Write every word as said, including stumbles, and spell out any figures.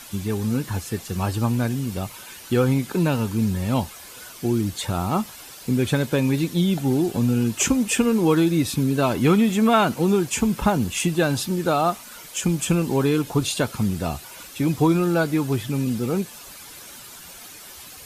이제 오늘 닷새째 마지막 날입니다. 여행이 끝나가고 있네요. 오일차 임백천의 백뮤직 이 부, 오늘 춤추는 월요일이 있습니다. 연휴지만 오늘 춤판 쉬지 않습니다. 춤추는 월요일 곧 시작합니다. 지금 보이는 라디오 보시는 분들은